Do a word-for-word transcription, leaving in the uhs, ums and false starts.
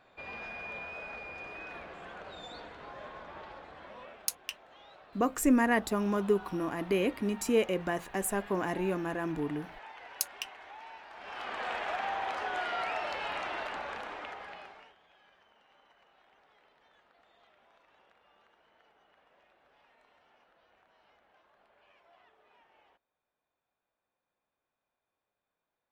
Boksi maratong modhukno adek nitie e bath asako ariyo marambulu.